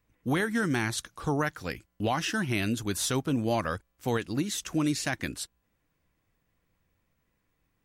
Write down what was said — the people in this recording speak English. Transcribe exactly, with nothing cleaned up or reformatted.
Wear your mask correctly. Wash your hands with soap and water for at least twenty seconds.